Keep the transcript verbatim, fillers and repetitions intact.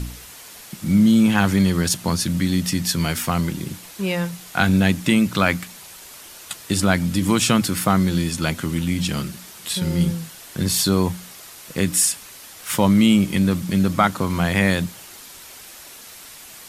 me having a responsibility to my family. Yeah. And I think like it's like devotion to family is like a religion to mm. me. And so it's for me in the in the back of my head,